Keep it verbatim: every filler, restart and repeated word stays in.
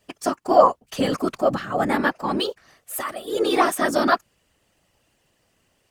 चक्को खेलकुदको भावनामा कमी साह्रै निराशाजनक।